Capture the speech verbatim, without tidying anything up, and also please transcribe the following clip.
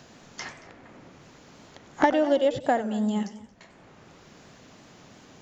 Орел и решка, Армения.